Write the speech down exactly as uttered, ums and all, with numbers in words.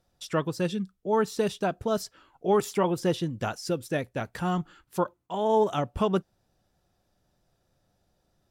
Struggle Session or sesh dot plus or struggle session dot substack dot com for all our public